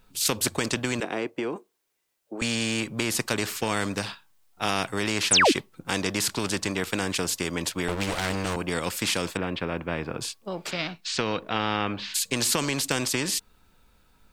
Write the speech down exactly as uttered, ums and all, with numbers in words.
subsequent to doing the I P O, we basically formed a relationship, and they disclose it in their financial statements, where we are now their official financial advisors. Okay. So um, in some instances,